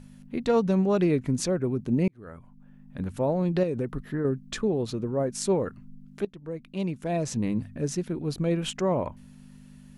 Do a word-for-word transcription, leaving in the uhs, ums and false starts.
He told them what he had concerted with the Negro, and the following day they procured tools of the right sort, fit to break any fastening as if it was made of straw.